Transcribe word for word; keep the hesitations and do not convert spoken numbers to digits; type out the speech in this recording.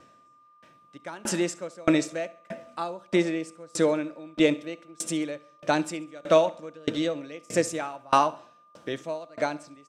Die ganze Diskussion ist weg, auch diese Diskussionen um die Entwicklungsziele. Dann sind wir dort, wo die Regierung letztes Jahr war, bevor der ganzen Diskussion